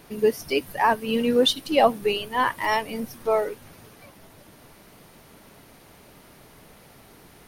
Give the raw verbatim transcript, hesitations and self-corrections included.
linguistics at the University of Vienna and Innsbruck.